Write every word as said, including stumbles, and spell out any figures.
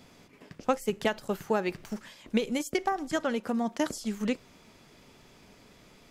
Je crois que c'est quatre fois avec Pou. Mais n'hésitez pas à me dire dans les commentaires si vous voulez